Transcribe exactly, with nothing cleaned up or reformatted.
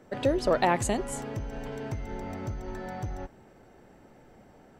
Characters or accents.